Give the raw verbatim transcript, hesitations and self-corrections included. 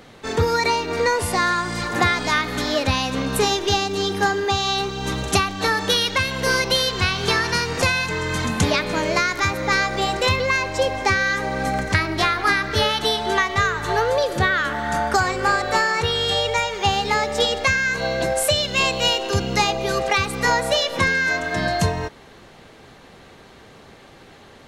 Pure non so, vado a Firenze, vieni con me. Certo che vengo, di meglio non c'è. Via con la Vespa a vedere la città. Andiamo a piedi, ma no, non mi va. Col motorino in velocità si vede tutto e più presto si fa.